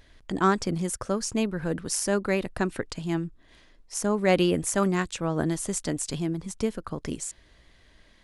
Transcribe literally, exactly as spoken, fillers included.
An aunt in his close neighborhood was so great a comfort to him, so ready and so natural an assistance to him in his difficulties.